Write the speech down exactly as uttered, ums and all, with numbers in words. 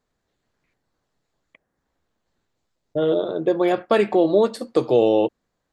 うん、でもやっぱりこう、もうちょっとこう